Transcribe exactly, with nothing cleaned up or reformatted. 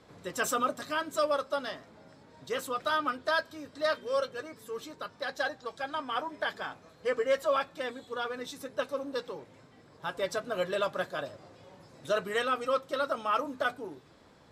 त्याच्या समर्थकांचं वर्तन आहे, जे स्वतः म्हणतात की इथल्या गोर गरीब शोषित अत्याचारित लोकांना मारून टाका, हे भिडेचं वाक्य आहे, मी पुराव्यानिशी सिद्ध करून देतो, हा त्याच्यातनं घडलेला प्रकार आहे. जर भिडेला विरोध केला तर मारून टाकू,